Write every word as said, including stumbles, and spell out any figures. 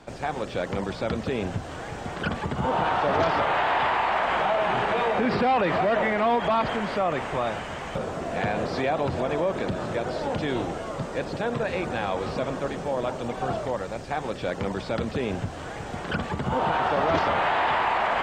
That's Havlicek, number seventeen. So Russell. Two Celtics working an old Boston Celtic play. And Seattle's Lenny Wilkins gets two. It's ten to eight now with seven thirty-four left in the first quarter. That's Havlicek, number seventeen. So Russell.